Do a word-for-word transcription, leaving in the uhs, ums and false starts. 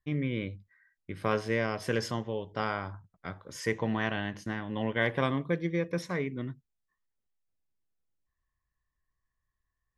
time e fazer a seleção voltar a ser como era antes, né? Num lugar que ela nunca devia ter saído, né?